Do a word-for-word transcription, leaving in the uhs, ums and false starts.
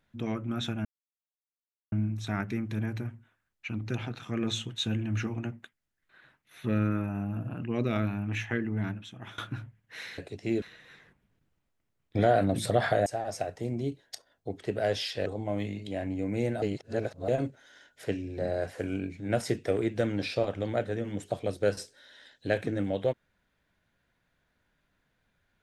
تقعد مثلا ساعتين تلاتة عشان تلحق تخلص وتسلم شغلك. فالوضع مش حلو يعني بصراحة. كتير. لا انا بصراحه يعني ساعه ساعتين دي وبتبقاش هم يعني يومين او ثلاث ايام في ال في ال نفس التوقيت ده من الشهر اللي هم قبل دي المستخلص بس. لكن الموضوع